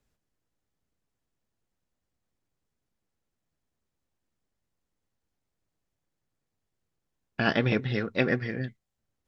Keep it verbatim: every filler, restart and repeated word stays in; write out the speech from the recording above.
À em hiểu em hiểu em em hiểu em.